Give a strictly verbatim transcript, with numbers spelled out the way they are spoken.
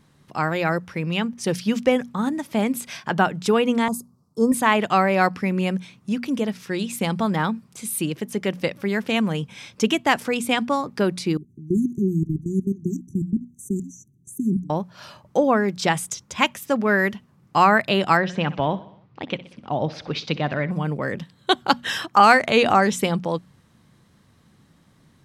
R A R Premium. So if you've been on the fence about joining us inside R A R Premium, you can get a free sample now to see if it's a good fit for your family. To get that free sample, go to sample or just text the word R A R sample, like it's all squished together in one word, R A R sample